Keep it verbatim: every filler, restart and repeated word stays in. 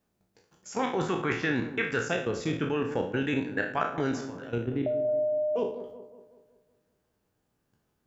Some also question if the site was suitable for building the apartments for the elderly. Oh,